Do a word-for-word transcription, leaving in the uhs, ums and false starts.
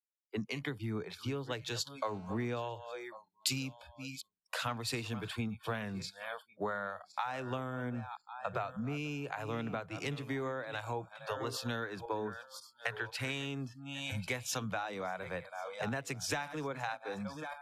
an interview. It feels like just a real deep conversation between friends where I learn about me, I learn about the interviewer, and I hope the listener is both entertained and gets some value out of it. And that's exactly what happened.